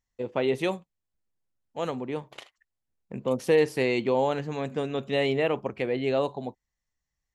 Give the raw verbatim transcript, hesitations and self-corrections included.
eh, falleció, bueno, murió. Entonces, eh, yo en ese momento no tenía dinero porque había llegado como